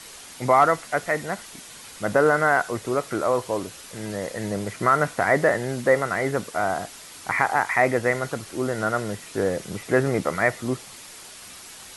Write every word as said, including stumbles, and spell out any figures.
وبعرف اسعد نفسي. ما ده اللي انا قلته لك في الاول خالص، ان ان مش معنى السعاده ان دايما عايز ابقى احقق حاجه، زي ما انت بتقول ان انا مش مش لازم يبقى معايا فلوس